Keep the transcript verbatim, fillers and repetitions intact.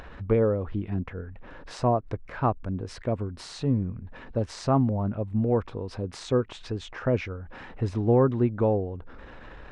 barrow he entered, sought the cup, and discovered soon that someone of mortals had searched his treasure, his lordly gold.